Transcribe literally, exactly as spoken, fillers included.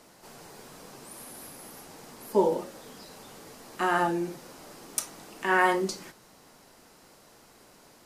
four. Um, and